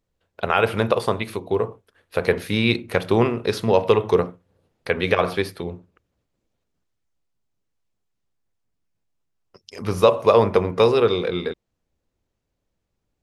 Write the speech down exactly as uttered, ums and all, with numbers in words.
انا عارف ان انت اصلا ليك في الكوره، فكان في كرتون اسمه ابطال الكره، كان بيجي على سبيس تون. بالظبط بقى، وانت منتظر ال... ال...